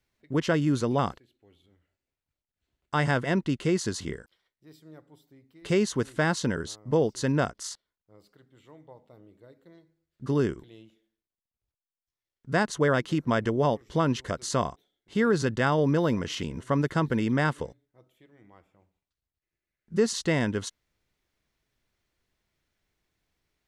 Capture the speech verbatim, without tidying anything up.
which I use a lot. I have empty cases here. Case with fasteners, bolts and nuts. Glue. That's where I keep my DeWalt plunge cut saw. Here is a dowel milling machine from the company Mafel. This stand of